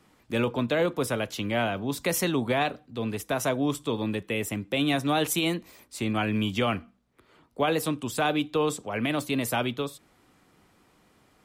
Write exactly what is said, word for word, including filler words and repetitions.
De lo contrario, pues a la chingada. Busca ese lugar donde estás a gusto, donde te desempeñas no al cien, sino al millón. ¿Cuáles son tus hábitos? O al menos tienes hábitos.